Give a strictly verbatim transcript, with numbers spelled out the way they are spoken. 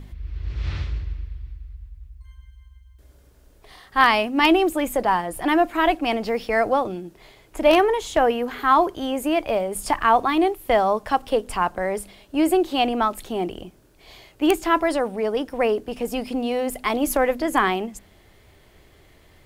Hi, my name's Lisa Dawes, and I'm a product manager here at Wilton. Today I'm going to show you how easy it is to outline and fill cupcake toppers using Candy Melts candy. These toppers are really great because you can use any sort of design.